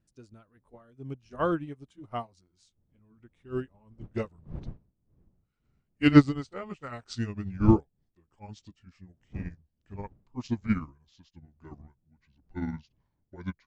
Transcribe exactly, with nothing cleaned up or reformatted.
does not require the majority of the two houses in order to carry on the government. It is an established axiom in Europe that a constitutional king cannot persevere in a system of government which is opposed by the